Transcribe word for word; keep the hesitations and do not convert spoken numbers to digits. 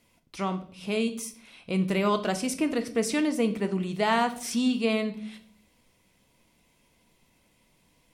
Trump hates, entre otras. Y es que entre expresiones de incredulidad siguen